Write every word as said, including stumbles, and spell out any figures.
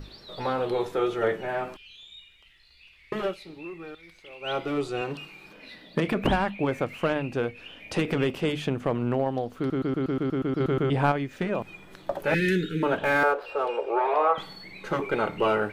I'm on both those right now. We have some blueberries, so I'll add those in. Make a pact with a friend to take a vacation from normal food. How you feel. Then I'm going to add some raw coconut butter.